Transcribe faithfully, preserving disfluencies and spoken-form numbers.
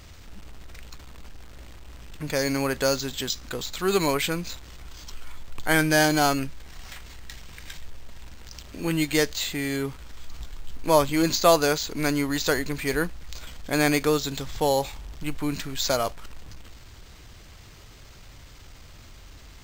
Okay, and then what it does is just goes through the motions, and then um, when you get to, well, you install this, and then you restart your computer, and then it goes into full Ubuntu setup.